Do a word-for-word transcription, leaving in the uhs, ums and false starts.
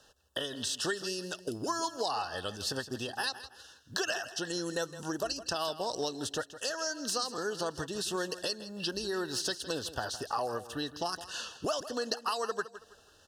and streaming worldwide on the Civic Media app. Good afternoon, everybody. Tom Ball, along with Mister Aaron Zommers, our producer and engineer. It is six minutes past the hour of three o'clock. Welcome into hour number